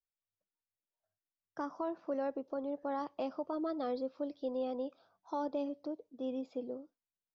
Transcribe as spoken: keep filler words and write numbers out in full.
কাষৰ ফুলৰ বিপণিৰ পৰা এসোপামান নাৰ্জী ফুল কিনি আনি শৱদেহটোত দি দিছিলোঁ।